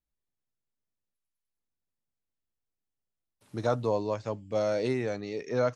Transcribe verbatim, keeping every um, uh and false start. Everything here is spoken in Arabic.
بجد والله؟ طب آه، ايه يعني، ايه رايك